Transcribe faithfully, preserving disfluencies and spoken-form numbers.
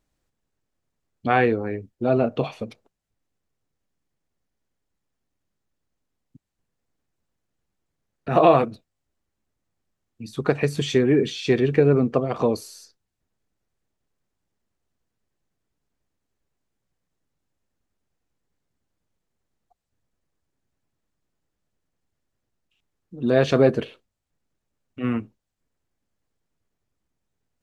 ايوه ايوه، لا لا تحفه. اه، سوكا تحسه الشرير الشرير كده من طبع خاص. لا يا شباتر. امم.